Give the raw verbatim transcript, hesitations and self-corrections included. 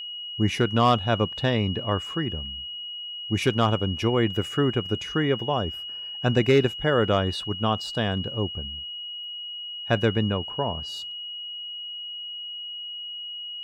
we should not have obtained our freedom. We should not have enjoyed the fruit of the tree of life, and the gate of paradise would not stand open, had there been no cross.